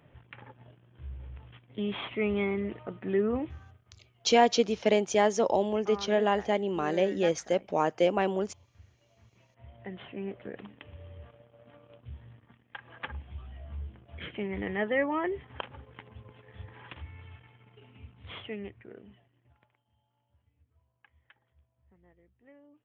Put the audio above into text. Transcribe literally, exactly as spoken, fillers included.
E string in blue. Ceea ce diferențiază omul de celelalte animale este, poate, mai mulți and string it through. String in another one. String it through. Another blue.